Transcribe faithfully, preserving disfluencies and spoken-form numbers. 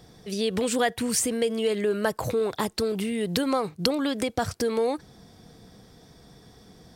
Bonjour à tous. Emmanuel Macron attendu demain dans le département.